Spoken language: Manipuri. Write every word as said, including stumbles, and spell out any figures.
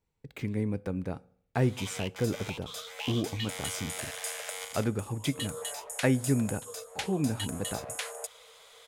ꯆꯠꯈ꯭ꯔꯤꯉꯩ ꯃꯇꯝꯗ ꯑꯩꯒꯤ ꯁꯥꯏꯀꯜ ꯑꯗꯨꯗ ꯎ ꯑꯃ ꯇꯥꯁꯤꯟꯈꯤ, ꯑꯗꯨꯒ ꯍꯧꯖꯤꯛꯅ ꯑꯩ ꯌꯨꯝꯗ ꯈꯣꯡꯅ ꯍꯟꯕ ꯇꯥꯔꯦ꯫